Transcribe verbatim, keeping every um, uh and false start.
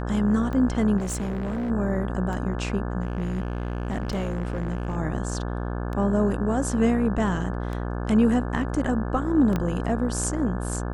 I am not intending to say one word about your treatment of me that day over in the forest, although it was very bad, and you have acted abominably ever since.